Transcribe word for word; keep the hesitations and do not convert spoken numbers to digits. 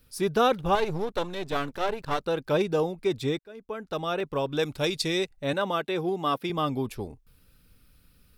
સિદ્ધાર્થભાઈ હું તમને જાણકારી ખાતર કહી દઉં કે જે કંઈ પણ તમારે પ્રોબ્લેમ થઈ છે એના માટે હું માફી માંગુ છું.